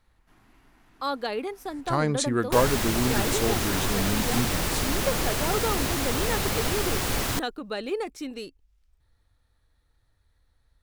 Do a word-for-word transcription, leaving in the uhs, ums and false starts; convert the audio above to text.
ఆ గైడెన్స్ అంతా Times he ఉండడంతో regarded the wounded rail soldiers when neat meetings. ఇంత సజావుగా ఉంటుందని నాకు తెలియదు. నాకు భలే నచ్చింది.